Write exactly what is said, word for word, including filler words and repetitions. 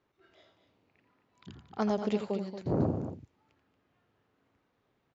Она приходит.